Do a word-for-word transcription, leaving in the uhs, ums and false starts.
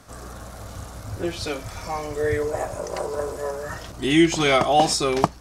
They're so hungry. Usually I also